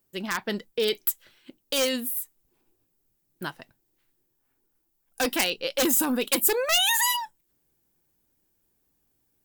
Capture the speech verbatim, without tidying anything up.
happened. It is nothing. Okay, it is something. It's amazing!